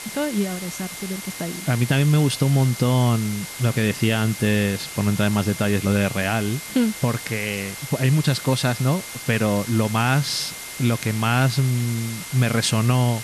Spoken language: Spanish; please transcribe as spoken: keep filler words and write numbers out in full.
y ahora es Arthur el que está ahí. A mí también me gustó un montón lo que decía antes, por no entrar en más detalles, lo de Real, mm. porque hay muchas cosas, ¿no? Pero lo más, lo que más me resonó